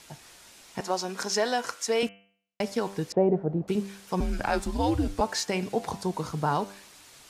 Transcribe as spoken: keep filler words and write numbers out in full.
Het was een gezellig tweetje op de tweede verdieping van een uit rode baksteen opgetrokken gebouw